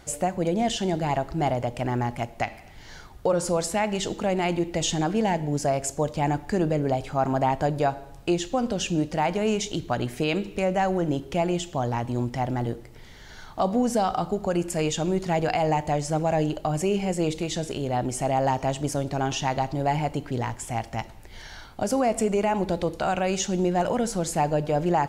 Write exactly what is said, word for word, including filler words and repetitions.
hogy a nyersanyagárak meredeken emelkedtek. Oroszország és Ukrajna együttesen a világ búza exportjának körülbelül egy harmadát adja, és pontos műtrágya és ipari fém, például nikkel és palládium termelők. A búza, a kukorica és a műtrágya ellátás zavarai az éhezést és az élelmiszerellátás bizonytalanságát növelhetik világszerte. Az o e cé dé rámutatott arra is, hogy mivel Oroszország adja a világ